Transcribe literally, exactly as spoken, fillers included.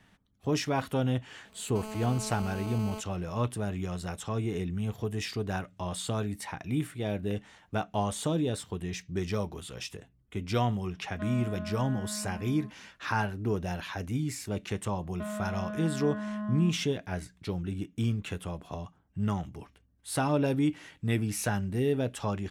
خوشبختانه سفیان ثمره مطالعات و ریاضت‌های علمی خودش رو در آثاری تألیف کرده و آثاری از خودش به جا گذاشته که جامع الکبیر و جامع الصغیر هر دو در حدیث و کتاب الفرائض رو میشه از جمله این کتاب‌ها نام برد. ثعالبی نویسنده و تاریخ